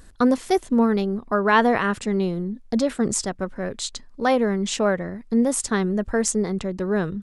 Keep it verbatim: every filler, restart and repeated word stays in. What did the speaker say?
On the fifth morning, or rather afternoon, a different step approached, lighter and shorter, and this time the person entered the room.